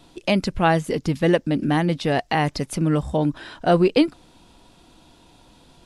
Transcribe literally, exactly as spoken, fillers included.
Enterprise Development Manager at Tshimologong. Uh, we in